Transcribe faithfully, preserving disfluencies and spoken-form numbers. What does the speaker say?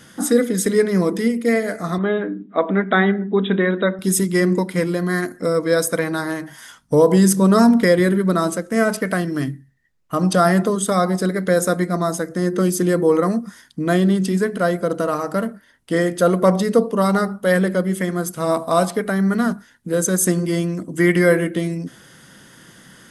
सिर्फ इसलिए नहीं होती कि हमें अपना टाइम कुछ देर तक किसी गेम को खेलने में अ, व्यस्त रहना है। हॉबीज को ना हम कैरियर भी बना सकते हैं आज के टाइम में। हम चाहें तो उससे आगे चल के पैसा भी कमा सकते हैं। तो इसलिए बोल रहा हूँ, नई नई चीजें ट्राई करता रहा कर। कि चलो पबजी तो पुराना पहले कभी फेमस था, आज के टाइम में ना जैसे सिंगिंग, वीडियो एडिटिंग,